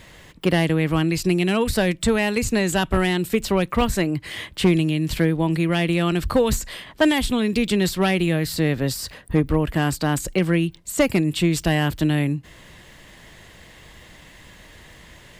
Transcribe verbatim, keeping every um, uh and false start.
G'day to everyone listening in, and also to our listeners up around Fitzroy Crossing, tuning in through Wongi Radio, and of course the National Indigenous Radio Service, who broadcast us every second Tuesday afternoon.